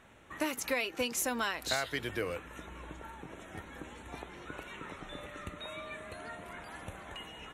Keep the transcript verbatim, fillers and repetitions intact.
That's great. Thanks so much. Happy to do it.